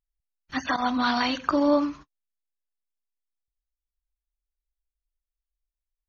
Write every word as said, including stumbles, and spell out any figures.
Assalamualaikum.